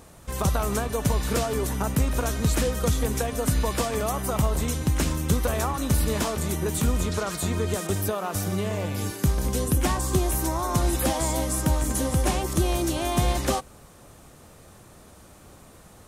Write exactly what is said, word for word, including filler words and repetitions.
fatalnego pokroju, a ty pragniesz tylko świętego spokoju. O co chodzi? Tutaj o nic nie chodzi, lecz ludzi prawdziwych jakby coraz mniej. Gdy zgaśnie słońce, gdy pęknie niebo.